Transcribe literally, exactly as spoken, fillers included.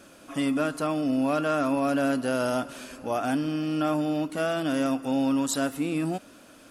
صاحبة ولا ولدا وأنه كان يقول سفيه